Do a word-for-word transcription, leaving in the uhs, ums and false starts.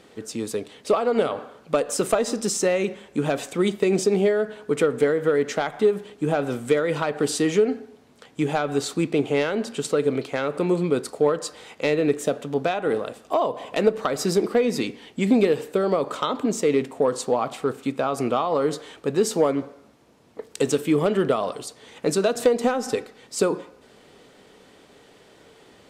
it's using. So I don't know, but suffice it to say, you have three things in here which are very, very attractive. You have the very high precision, you have the sweeping hand, just like a mechanical movement, but it's quartz, and an acceptable battery life. Oh, and the price isn't crazy. You can get a thermo-compensated quartz watch for a few thousand dollars, but this one, it's a few hundred dollars. And so that's fantastic. So